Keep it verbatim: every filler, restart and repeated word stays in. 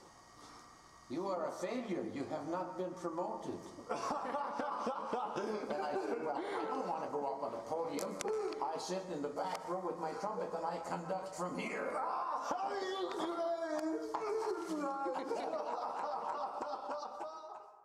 You are a failure. You have not been promoted. And I said, well, I don't want to go up on the podium. I sit in the back row with my trumpet and I conduct from here.